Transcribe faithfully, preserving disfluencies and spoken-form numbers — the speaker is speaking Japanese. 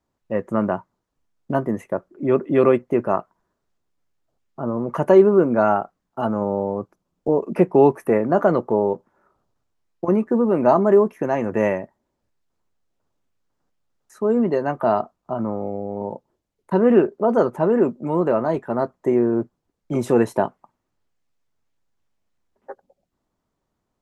えっと、なんだ、なんていうんですか、よ鎧っていうか、あの、硬い部分が、あの、お、結構多くて、中のこう、お肉部分があんまり大きくないので、そういう意味でなんか、あのー食べる、わざわざ食べるものではないかなっていう印象でした。